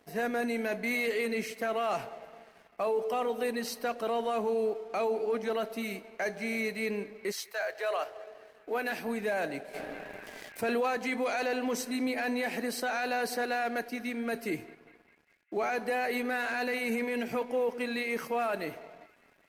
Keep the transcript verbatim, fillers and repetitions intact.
ثمن مبيع اشتراه أو قرض استقرضه أو أجرة أجير استأجره ونحو ذلك. فالواجب على المسلم أن يحرص على سلامة ذمته وأداء ما عليه من حقوق لإخوانه،